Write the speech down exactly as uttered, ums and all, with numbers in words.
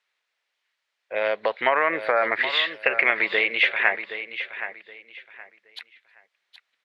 أه بتمرن، فمفيش سلك ما بيضايقنيش في حاجة.